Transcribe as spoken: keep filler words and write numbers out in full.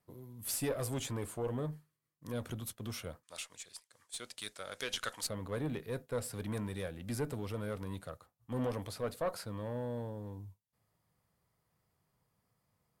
все озвученные формы придутся по душе нашим участникам. Все-таки это, опять же, как мы с вами говорили, это современные реалии. Без этого уже, наверное, никак. Мы можем посылать факсы, но